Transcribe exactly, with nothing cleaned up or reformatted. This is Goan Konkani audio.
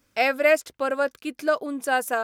एव्हरेस्ट पर्वत कितलो ऊंच आसा?